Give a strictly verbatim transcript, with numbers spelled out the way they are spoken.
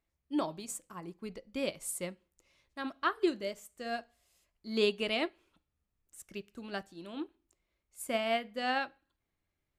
nobis aliquid de esse. Nam aliud est legere scriptum latinum, sed